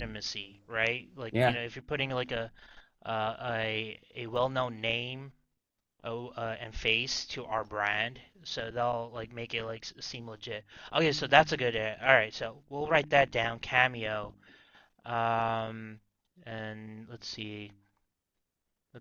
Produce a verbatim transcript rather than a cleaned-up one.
legitimacy, right? Like, yeah. you know, if you're putting like a uh, a a well-known name oh, uh, and face to our brand, so they'll like make it like seem legit. Okay, so that's a good. Uh, all right, so we'll write that down. Cameo, um, and let's see.